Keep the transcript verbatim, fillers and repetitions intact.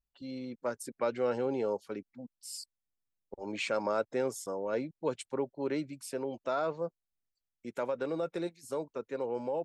que participar de uma reunião. Eu falei, putz, vão me chamar a atenção. Aí, pô, te procurei, vi que você não tava, e tava dando na televisão, que tá tendo o maior